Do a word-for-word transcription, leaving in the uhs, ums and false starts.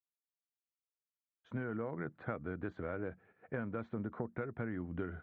Snölagret hade dessvärre endast under kortare perioder